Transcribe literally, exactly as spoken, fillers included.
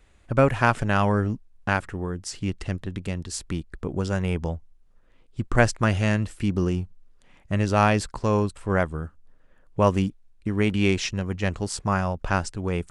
About half an hour afterwards he attempted again to speak, but was unable. He pressed my hand feebly, and his eyes closed forever, while the irradiation of a gentle smile passed away